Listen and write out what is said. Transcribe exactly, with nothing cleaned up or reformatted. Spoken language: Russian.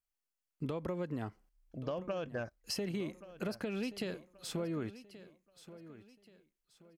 Доброго дня. Доброго дня. Сергей, расскажите свою